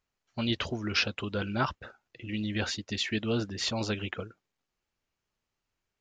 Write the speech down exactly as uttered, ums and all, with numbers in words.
On y trouve le château d'Alnarp et l'université suédoise des sciences agricoles.